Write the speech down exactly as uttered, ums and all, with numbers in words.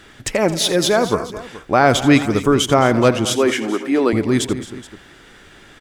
tense as ever. Last week, for the first time, legislation repealing at least a